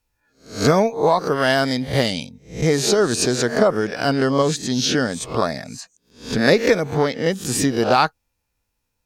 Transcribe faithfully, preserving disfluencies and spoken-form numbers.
Don't walk around in pain. His services are covered under most insurance plans. To make an appointment to see the doctor,